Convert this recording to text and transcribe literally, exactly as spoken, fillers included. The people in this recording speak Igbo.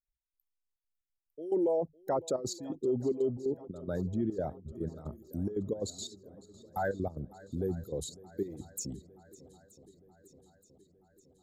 Ụlọ kachasị ogologo na Naịjirịa dị na Lagos Island, Lagos Steeti.